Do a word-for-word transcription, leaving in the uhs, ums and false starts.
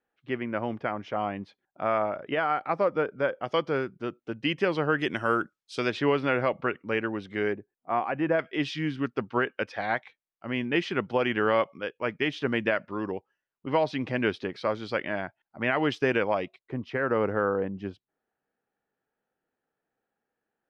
giving the hometown shines. Uh, yeah, I, I thought that, that I thought the, the, the details of her getting hurt so that she wasn't there to help Britt later was good. Uh, I did have issues with the Britt attack. I mean, they should have bloodied her up. Like, they should have made that brutal. We've all seen kendo sticks, so I was just like, eh. I mean, I wish they'd have, like, concertoed her and just